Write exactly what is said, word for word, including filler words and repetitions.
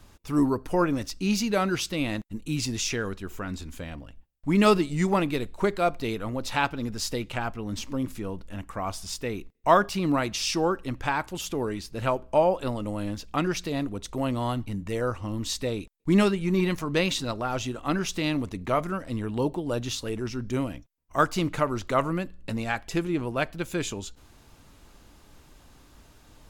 through reporting that's easy to understand and easy to share with your friends and family. We know that you want to get a quick update on what's happening at the state capitol in Springfield and across the state. Our team writes short, impactful stories that help all Illinoisans understand what's going on in their home state. We know that you need information that allows you to understand what the governor and your local legislators are doing. Our team covers government and the activity of elected officials